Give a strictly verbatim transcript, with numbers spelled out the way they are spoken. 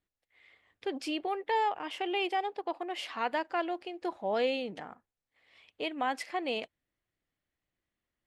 তো জীবনটা আসলে এই জানো তো কখনো সাদা কালো কিন্তু হয়ই না, এর মাঝখানে